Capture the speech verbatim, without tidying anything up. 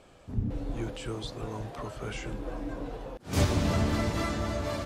You chose the wrong profession.